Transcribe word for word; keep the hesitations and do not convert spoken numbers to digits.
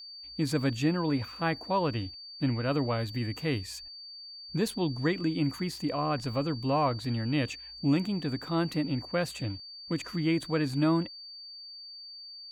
is of a generally high quality than would otherwise be the case. This will greatly increase the odds of other blogs in your niche linking to the content in question, which creates what is known